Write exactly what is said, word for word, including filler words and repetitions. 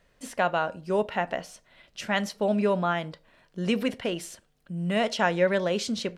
Discover your purpose, transform your mind, live with peace, nurture your relationship